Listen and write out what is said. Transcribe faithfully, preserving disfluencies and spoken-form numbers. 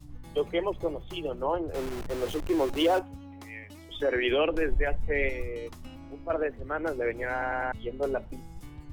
lo que hemos conocido, ¿no? En, en, en los últimos días, eh, su servidor desde hace un par de semanas le venía yendo en la pista